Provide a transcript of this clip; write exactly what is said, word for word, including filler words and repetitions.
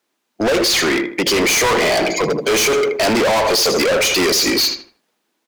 Lake Street became shorthand for the bishop and the office of the archdiocese.